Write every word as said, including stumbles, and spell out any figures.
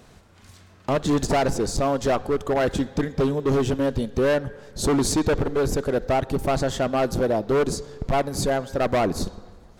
Antes de iniciar a sessão, de acordo com o artigo trinta e um do Regimento Interno, solicito ao primeiro secretário que faça a chamada dos vereadores para iniciarmos os trabalhos.